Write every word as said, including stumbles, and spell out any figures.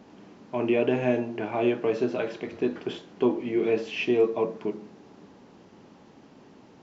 on the other hand the higher prices are expected to stoke U S shale output